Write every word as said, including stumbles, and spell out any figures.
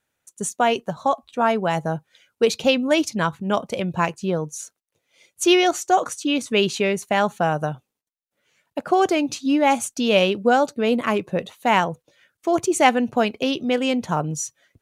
despite the hot, dry weather, which came late enough not to impact yields. Cereal stocks-to-use ratios fell further. According to U S D A, world grain output fell forty-seven point eight million tonnes